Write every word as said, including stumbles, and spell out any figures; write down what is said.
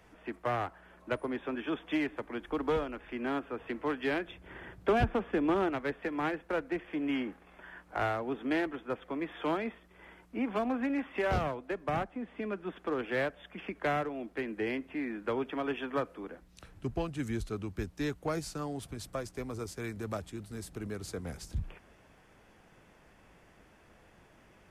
participar da Comissão de Justiça, Política Urbana, Finanças, assim por diante. Então essa semana vai ser mais para definir ah, os membros das comissões e vamos iniciar o debate em cima dos projetos que ficaram pendentes da última legislatura. Do ponto de vista do P T, quais são os principais temas a serem debatidos nesse primeiro semestre?